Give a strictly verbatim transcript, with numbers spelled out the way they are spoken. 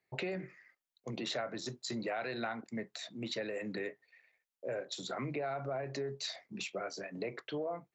Okay, und ich habe siebzehn Jahre lang mit Michael Ende äh, zusammengearbeitet. Ich war sein Lektor.